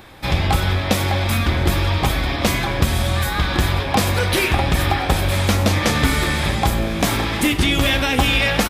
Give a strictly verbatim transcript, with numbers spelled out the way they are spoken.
Did you ever hear?